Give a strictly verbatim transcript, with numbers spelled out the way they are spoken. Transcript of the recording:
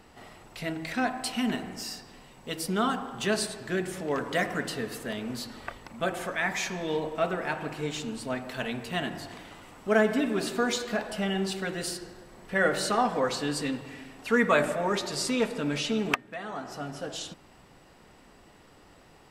can cut tenons. It's not just good for decorative things, but for actual other applications like cutting tenons. What I did was first cut tenons for this pair of sawhorses in three by fours to see if the machine would balance on such